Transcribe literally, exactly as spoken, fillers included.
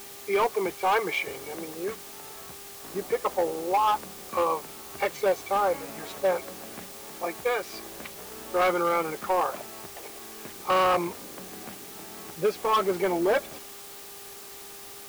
the ultimate time machine. I mean, you you pick up a lot of excess time that you're spent like this, driving around in a car. Um, this fog is going to lift.